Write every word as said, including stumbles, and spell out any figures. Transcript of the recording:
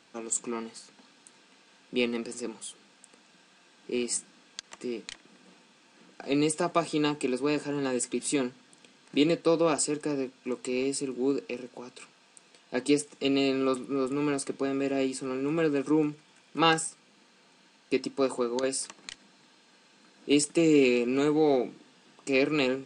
a los clones. Bien, empecemos. Este, en esta página que les voy a dejar en la descripción viene todo acerca de lo que es el Wood R cuatro. Aquí en el, los, los números que pueden ver ahí son el número del room más qué tipo de juego es. Este nuevo kernel